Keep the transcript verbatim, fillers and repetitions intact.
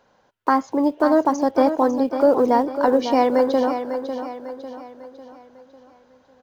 পাঁচ মিনিটমানৰ পাছতে পণ্ডিত গৈ ওলাল আৰু শ্বেয়াৰমেনজনক